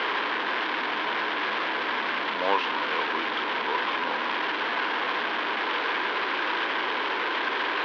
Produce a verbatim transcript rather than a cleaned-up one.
Можно я выйду в окно?